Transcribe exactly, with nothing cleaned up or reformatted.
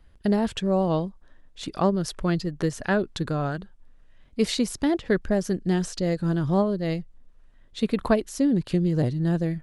And after all, she almost pointed this out to God, if she spent her present nest egg on a holiday, she could quite soon accumulate another.